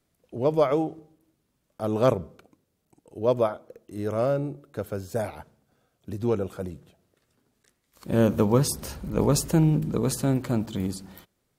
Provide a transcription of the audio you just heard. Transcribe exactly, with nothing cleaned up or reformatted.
وضعوا الغرب وضع إيران كفزاعة لدول الخليج. Uh, the West, the Western, the Western countries